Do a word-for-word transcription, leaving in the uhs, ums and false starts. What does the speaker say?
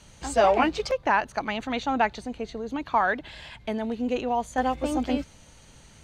Okay. So why don't you take that? It's got my information on the back just in case you lose my card, and then we can get you all set up with Thank something. You.